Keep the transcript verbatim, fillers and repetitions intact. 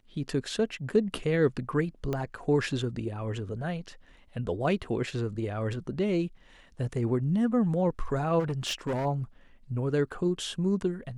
He took such good care of the great black horses of the hours of the night, and the white horses of the hours of the day, that they were never more proud and strong, nor their coats smoother and